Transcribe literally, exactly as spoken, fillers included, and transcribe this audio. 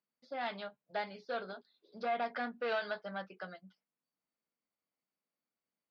Ese año, Dani Sordo ya era campeón matemáticamente.